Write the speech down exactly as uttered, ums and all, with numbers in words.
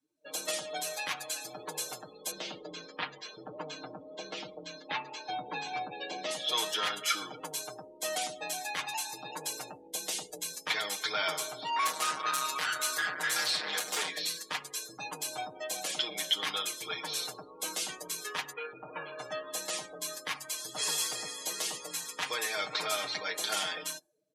Soldier and true. Count clouds. Ice in your face. You took me to another place. Funny how clouds like time